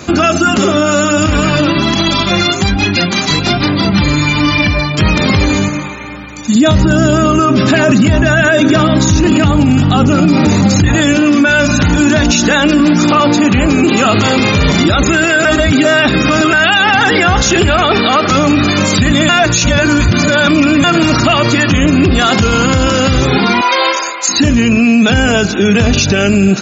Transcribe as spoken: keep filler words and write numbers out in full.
Yazılıp her yere yansıyan adın, silinmez yürekten hatirin yadın. Yazılıya böyle yaşayan adım, silinmez yürekten hatirin yadın. Silinmez yürekten